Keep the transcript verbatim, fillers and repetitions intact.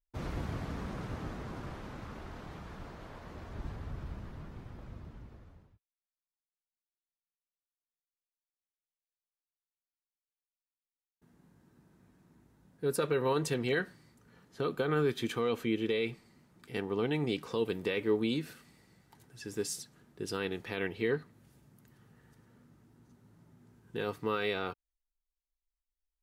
Hey, what's up everyone, Tim here. So got another tutorial for you today, and we're learning the clove and dagger weave. This is this design and pattern here. Now if my uh,